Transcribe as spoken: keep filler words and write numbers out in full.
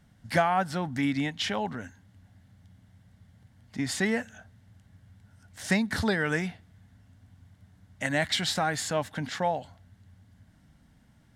God's obedient children. Do you see it? Think clearly and exercise self-control.